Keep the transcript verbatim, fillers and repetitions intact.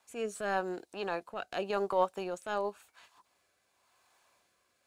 This is, um, you know, quite a young author yourself.